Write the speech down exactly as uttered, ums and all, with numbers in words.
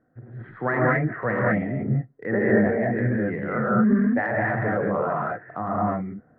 strength training in the, in the year. That happened a lot. Um,